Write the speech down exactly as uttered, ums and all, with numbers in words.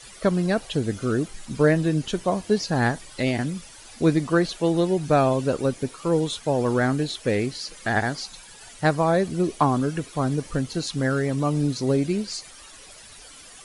Coming up to the group, Brandon took off his hat and, with a graceful little bow that let the curls fall around his face, asked, "Have I the honor to find the Princess Mary among these ladies?"